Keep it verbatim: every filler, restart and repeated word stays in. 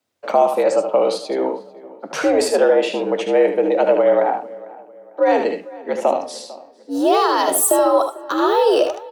coffee as opposed to a previous iteration, which may have been the other way around. Brandy, your thoughts? Yeah, so I